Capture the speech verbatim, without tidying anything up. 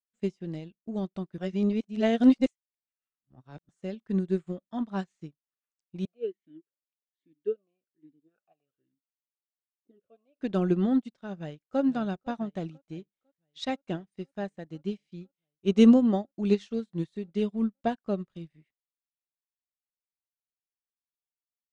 professionnelle ou en tant que revenue celle que nous devons embrasser. L'idée est simple, se donner le droit à l'erreur. Comprenez que dans le monde du travail comme dans la parentalité, chacun fait face à des défis et des moments où les choses ne se déroulent pas comme prévu.